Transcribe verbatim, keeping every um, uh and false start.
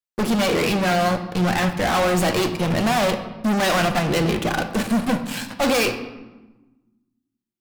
looking at your email, you know, after hours at eight p m at night, you might want to find a new job. Okay,